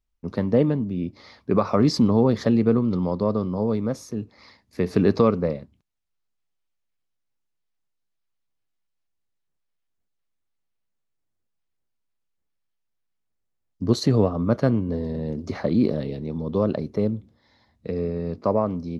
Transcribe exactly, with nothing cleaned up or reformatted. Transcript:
وكان دايما بي بيبقى حريص ان هو يخلي باله من الموضوع ده، وان هو يمثل في, في الاطار ده يعني. بصي، هو عامة آه، دي حقيقة يعني موضوع الأيتام. آه، طبعا دي